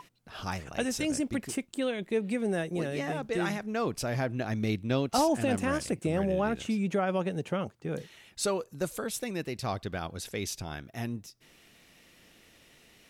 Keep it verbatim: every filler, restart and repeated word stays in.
highlights. Are there things in because, particular, given that, you well, know? Yeah, they, but I have notes. I have I made notes. Oh, fantastic, Dan. Well, why don't you, you drive, I'll get in the trunk. Do it. So the first thing that they talked about was FaceTime. And